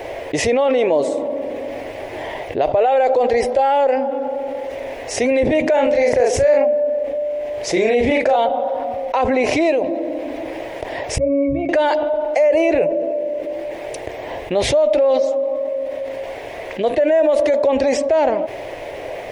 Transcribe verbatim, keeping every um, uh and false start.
Y sinónimos. La palabra contristar significa entristecer, significa afligir, significa herir. Nosotros no tenemos que contristar,